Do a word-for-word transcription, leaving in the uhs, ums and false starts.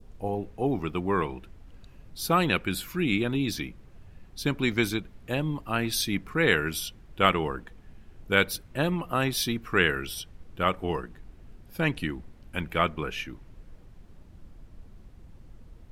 all over the world. Sign up is free and easy. Simply visit M I C prayers dot org. That's M I C prayers dot org. Thank you, and God bless you.